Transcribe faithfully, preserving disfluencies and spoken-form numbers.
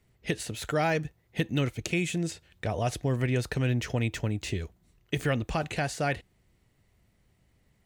Hit subscribe, hit notifications. Got lots more videos coming in twenty twenty-two. If you're on the podcast side,